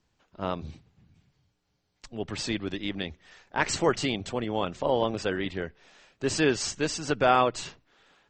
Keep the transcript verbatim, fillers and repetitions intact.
Um, we'll proceed with the evening. Acts fourteen twenty-one. Follow along as I read here. This is this is about